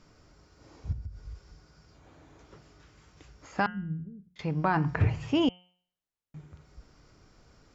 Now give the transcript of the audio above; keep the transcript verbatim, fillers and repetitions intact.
Самый лучший банк России